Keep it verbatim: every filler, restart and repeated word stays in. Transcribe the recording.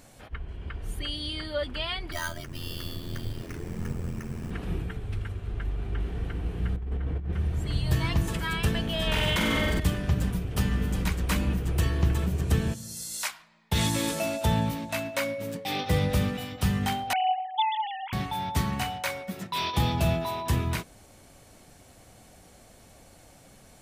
See you again, Jollibee. See you next time again.